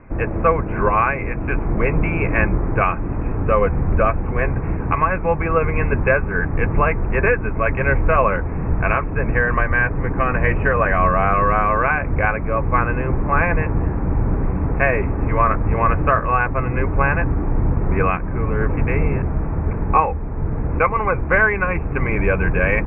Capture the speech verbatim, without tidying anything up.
It's so dry, it's just windy and dust. So it's dust wind. I might as well be living in the desert. It's like, it is, it's like Interstellar. And I'm sitting here in my Matthew McConaughey shirt like, alright, alright, alright, gotta go find a new planet. Hey, you wanna, you wanna start life on a new planet? Be a lot cooler if you did. Oh, someone was very nice to me the other day.